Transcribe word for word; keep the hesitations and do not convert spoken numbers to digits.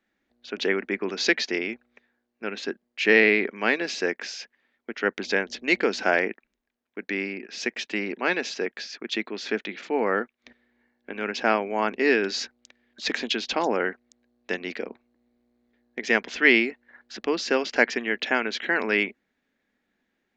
So j would be equal to sixty. Notice that j minus six, which represents Nico's height, would be sixty minus six, which equals fifty-four. And notice how Juan is six inches taller than Nico. Example three, suppose sales tax in your town is currently